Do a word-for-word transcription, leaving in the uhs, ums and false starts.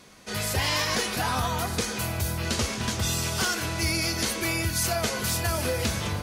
Santa Claus, underneath it's been so snowy.